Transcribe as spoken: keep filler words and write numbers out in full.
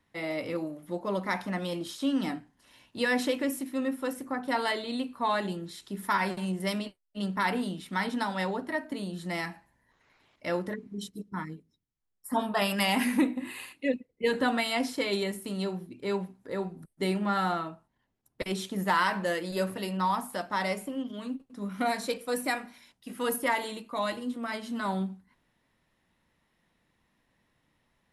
É, eu vou colocar aqui na minha listinha. E eu achei que esse filme fosse com aquela Lily Collins, que faz Emily em Paris, mas não, é outra atriz, né? É outra atriz que faz. São bem, né? Eu, eu também achei, assim, eu, eu, eu dei uma pesquisada e eu falei, nossa, parecem muito. Achei que fosse a, que fosse a Lily Collins, mas não.